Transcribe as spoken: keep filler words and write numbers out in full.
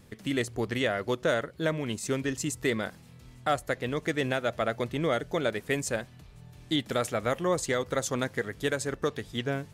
proyectiles podría agotar la munición del sistema, hasta que no quede nada para continuar con la defensa y trasladarlo hacia otra zona que requiera ser protegida